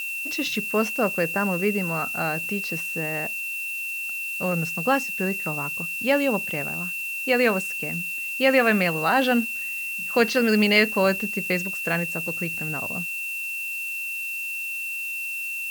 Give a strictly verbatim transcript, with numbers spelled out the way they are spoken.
Najčešći postao koji tamo vidimo a, tiče se, odnosno glasi prilike ovako. Je li ovo prijevara? Je li ovo scam? Je li ovaj mail lažan? Hoće li mi neko oteti Facebook stranica ako kliknem na ovo?